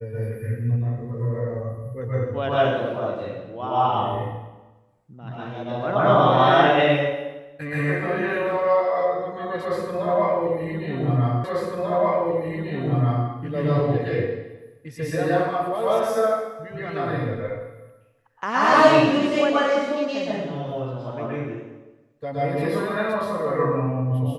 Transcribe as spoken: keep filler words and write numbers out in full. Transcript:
Eh, una prueba fuerte. Fuerte, fuerte. Wow. Imagínate. Bueno, vamos a darle. En este proyecto me empezó a hacer un trabajo y una. Empezó a hacer un trabajo y una. Y la busqué. Y se, se llama Falsa Viuda Negra. ¡Ay! No sé cuál es su niña. No, no, horrible. También eso tenemos, pero no.